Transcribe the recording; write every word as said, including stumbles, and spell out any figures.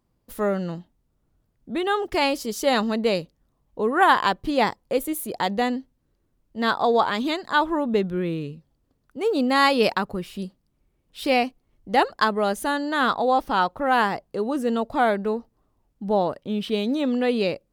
For no. Binom kan hyehyɛ ho dɛ owura Apia esisi adan na ɔwɔ ahɛn ahorow bebree. Ne nyinaa yɛ akɔhwi. Hwɛ, dɛm aborɔsan no a ɔwɔ faakor a ewudzi no kɔr do bɔ nhwɛanim no yɛ